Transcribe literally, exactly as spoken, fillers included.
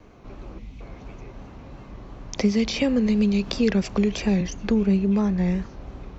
ты зачем на меня кира включаешь дура ебаная